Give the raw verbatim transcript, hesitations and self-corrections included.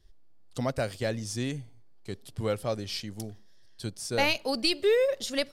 comment tu as réalisé que tu pouvais le faire de chez vous, tout ça? Ben, au début, je voulais